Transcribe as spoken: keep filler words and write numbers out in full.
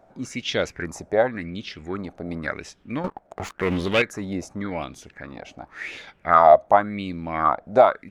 И сейчас принципиально ничего не поменялось. Но, что называется, есть нюансы, конечно. А помимо... Да,